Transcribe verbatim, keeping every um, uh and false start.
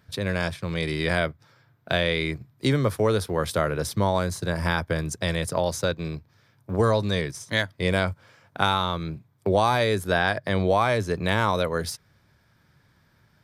international media. You have a, even before this war started, a small incident happens and it's all of a sudden world news. Yeah. You know? Um, why is that? And why is it now that we're